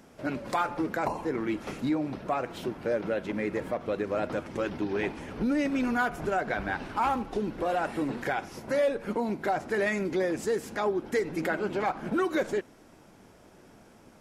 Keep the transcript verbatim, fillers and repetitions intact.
În parcul castelului. E un parc superb, dragii mei, de fapt o adevărată pădure. Nu e minunat, draga mea? Am cumpărat un castel, un castel englezesc autentic, așa ceva nu găsești.